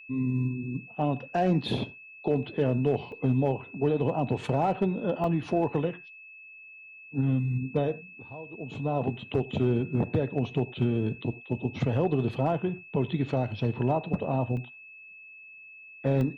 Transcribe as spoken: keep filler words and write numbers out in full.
Um, aan het eind komt er nog een, worden er nog een aantal vragen uh, aan u voorgelegd. Um, wij houden ons vanavond tot, uh, we beperken ons tot, uh, tot, tot, tot verhelderende vragen. Politieke vragen zijn voor later op de avond. En